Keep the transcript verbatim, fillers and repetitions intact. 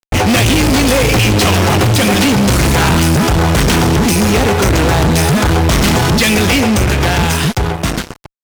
नहीं मिले जंगली मुर्गा, जंगली मुर्गा।